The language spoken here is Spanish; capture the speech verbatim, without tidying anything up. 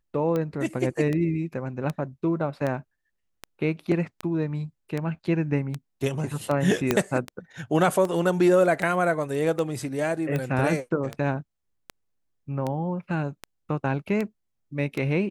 todo dentro del paquete de Didi, te mandé la factura, o sea, ¿qué quieres tú de mí? ¿Qué más quieres de mí? ¿Qué Si más? eso está vencido, exacto. Una foto, un video de la cámara cuando llega al domiciliario y me la entrega. Exacto, o sea, no, o sea, total que me quejé